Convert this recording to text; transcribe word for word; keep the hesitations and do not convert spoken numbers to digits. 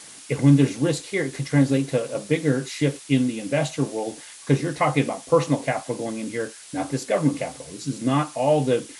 And when there's risk here, it could translate to a bigger shift in the investor world, because you're talking about personal capital going in here, not this government capital. This is not all the